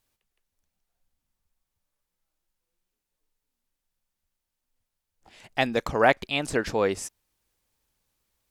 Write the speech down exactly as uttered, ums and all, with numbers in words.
And the correct answer choice